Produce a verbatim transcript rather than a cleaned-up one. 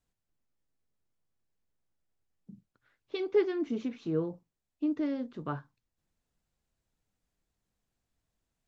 힌트 좀 주십시오. 힌트 줘봐.